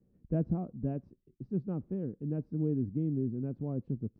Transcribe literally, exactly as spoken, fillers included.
That's how, that's, it's just not fair. And that's the way this game is. And that's why it's just a